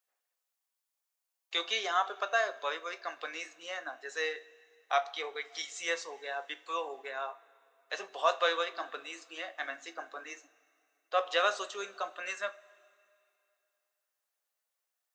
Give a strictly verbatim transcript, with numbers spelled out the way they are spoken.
क्योंकि यहाँ पे पता है बड़ी बड़ी कंपनीज भी है ना, जैसे आपकी हो गई टीसीएस हो गया, विप्रो हो गया, ऐसे बहुत बड़ी बड़ी कंपनीज भी हैं, एमएनसी कंपनीज। तो अब जरा सोचो इन कंपनीज में